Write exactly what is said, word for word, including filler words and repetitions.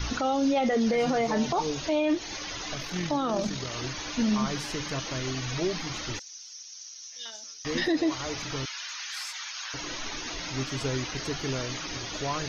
con gia đình đều hồi hạnh phúc em. Wow. Ừ. I set up a mortgage business. Therefore, I had to go, which is a particular requirement.